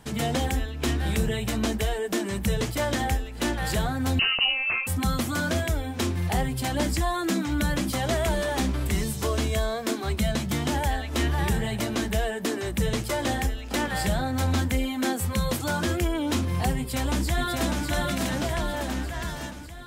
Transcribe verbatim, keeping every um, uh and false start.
Gele, yüreğimi derdini telkele. Canım nazları, erkele canım erkele. Tez boy yanıma gel gele, yüreğimi derdini telkele. Canıma değmez nazların, erkele canım erkele.